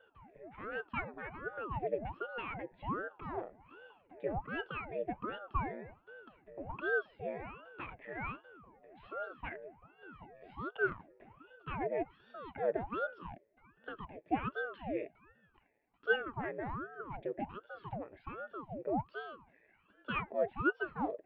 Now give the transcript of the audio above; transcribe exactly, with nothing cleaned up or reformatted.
就给它继续往上进行攻击，加过去之后